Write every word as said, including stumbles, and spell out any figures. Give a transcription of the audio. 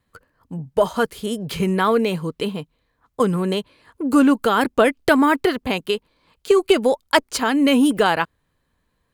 بہت ہی گھناؤنے ہوتے ہیں۔ انہوں نے گلوکار پر ٹماٹر پھینکے کیونکہ وہ اچھا نہیں گا رہا۔